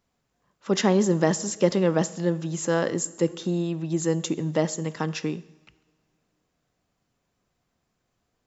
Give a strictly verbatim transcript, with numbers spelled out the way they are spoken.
For Chinese investors, getting a resident visa is the key reason to invest in the country.